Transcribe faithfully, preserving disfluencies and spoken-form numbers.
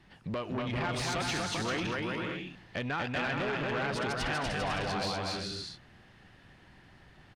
But when you have such a great, and not, and I know Nebraska's talent-wise is